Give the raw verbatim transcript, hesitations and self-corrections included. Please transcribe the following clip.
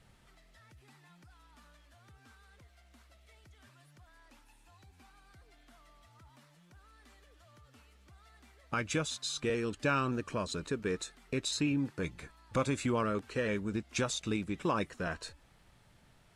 I just scaled down the closet a bit, it seemed big, but if you are okay with it, just leave it like that.